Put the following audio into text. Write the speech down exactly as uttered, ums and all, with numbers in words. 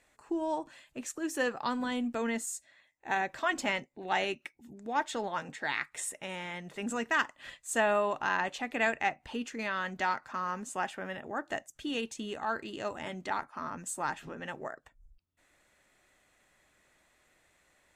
cool exclusive online bonus uh, content like watch-along tracks and things like that. So uh, check it out at patreon.com slash women at warp. That's P-A-T-R-E-O-N dot com slash women at warp.